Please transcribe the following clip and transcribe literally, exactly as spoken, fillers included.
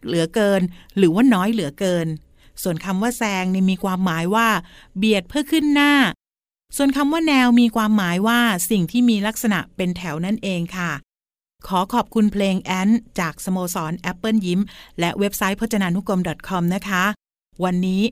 เหลือเกินหรือว่าน้อยเหลือเกินส่วนคำว่าแซงนี่มีความหมายว่าเบียดเพื่อขึ้นหน้าส่วนคำว่าแนวมีความหมายว่าสิ่งที่มีลักษณะเป็นแถวนั่นเองค่ะขอขอบคุณเพลงแอนจากสโมสรแอปเปิลยิ้มและเว็บไซต์พจนานุกรม .com นะคะวันนี้